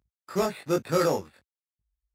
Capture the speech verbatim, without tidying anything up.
Crush the turtles!